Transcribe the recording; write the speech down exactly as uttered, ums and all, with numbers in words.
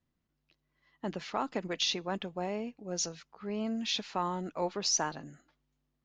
And the frock in which she went away was of green chiffon over satin.